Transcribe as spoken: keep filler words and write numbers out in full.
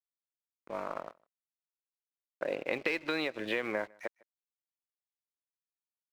ما... انت ايه الدنيا في الجيم يعني؟